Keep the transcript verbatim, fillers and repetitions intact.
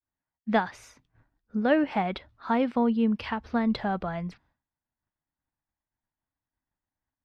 Thus, low-head, high-volume Kaplan turbines